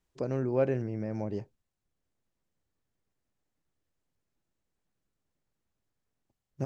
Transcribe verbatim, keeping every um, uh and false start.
en un lugar en mi memoria. No,